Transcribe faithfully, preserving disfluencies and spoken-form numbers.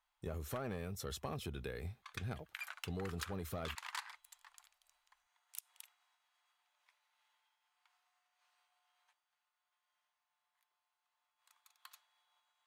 Yahoo Finance, our sponsor today, can help. For more than twenty-five